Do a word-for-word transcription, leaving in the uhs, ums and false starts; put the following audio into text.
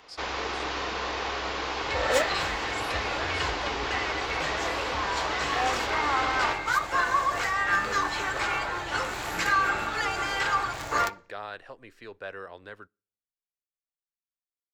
God, help me feel better. I'll never